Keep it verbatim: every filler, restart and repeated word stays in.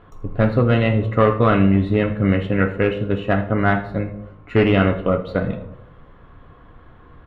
The Pennsylvania Historical and Museum Commission refers to the Shakamatsin Treaty on its website.